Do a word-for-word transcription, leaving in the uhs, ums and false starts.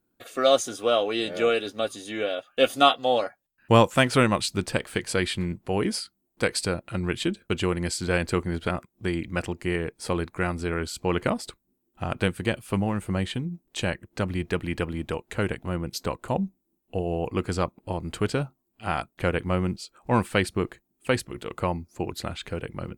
For us as well. We enjoy yeah. it as much as you have, if not more. Well, thanks very much to the Tech Fixation boys, Dexter and Richard, for joining us today and talking about the Metal Gear Solid Ground Zero spoilercast. Uh, don't forget, for more information, check w w w dot codec moments dot com or look us up on Twitter at Codec Moments or on Facebook, facebook dot com forward slash Codec Moments.